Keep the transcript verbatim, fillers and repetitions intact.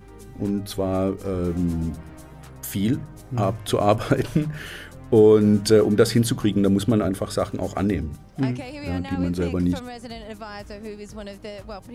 und zwar ähm, viel mhm. abzuarbeiten. Und äh, um das hinzukriegen, da muss man einfach Sachen auch annehmen, okay, ja, die man selber nicht.